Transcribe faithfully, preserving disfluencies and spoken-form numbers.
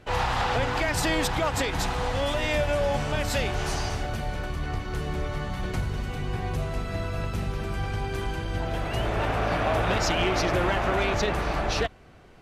And guess who's got it? Lionel Messi. Oh, Messi uses the referee to check.